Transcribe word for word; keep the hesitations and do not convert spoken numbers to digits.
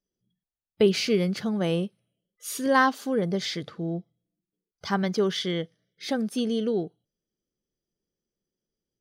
被世人称为斯拉夫人的使徒，他们就是圣济利禄、